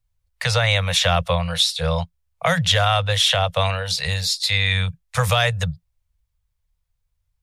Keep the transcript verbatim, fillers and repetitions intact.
because I am a shop owner still. Our job as shop owners is to provide the